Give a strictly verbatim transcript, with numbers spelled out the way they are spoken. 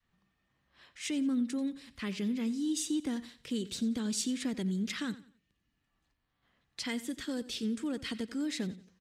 睡梦中，他仍然依稀的可以听到蟋蟀的鸣唱。柴斯特停住了他的歌声，